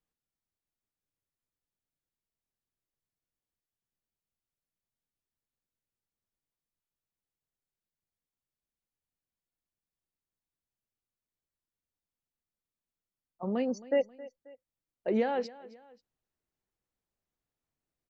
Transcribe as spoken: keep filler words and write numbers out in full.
Ama işte ya